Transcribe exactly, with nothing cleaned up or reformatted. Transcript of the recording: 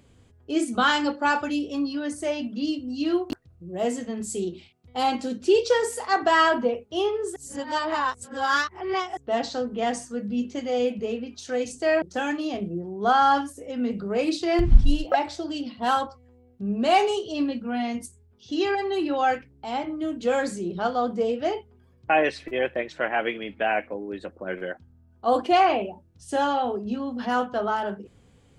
Is buying a property in U S A give you residency? And to teach us about the ins and outs, special guest would be today David Traister, attorney, and he loves immigration. He actually helped many immigrants here in New York and New Jersey. Hello, David. Hi, Esphir. Thanks for having me back. Always a pleasure. Okay, so you've helped a lot of